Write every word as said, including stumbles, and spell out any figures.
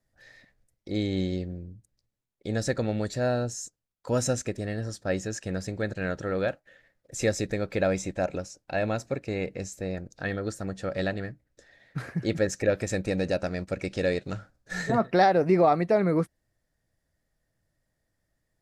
Y, y no sé, como muchas cosas que tienen esos países que no se encuentran en otro lugar, sí o sí tengo que ir a visitarlos. Además porque este, a mí me gusta mucho el anime y pues creo que se entiende ya también por qué quiero ir, ¿no? No, claro, digo, a mí también me gusta